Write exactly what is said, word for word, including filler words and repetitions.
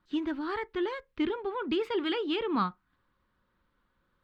இந்த வாரத்துல திரும்பவும் டீசல் விலை ஏறுமா?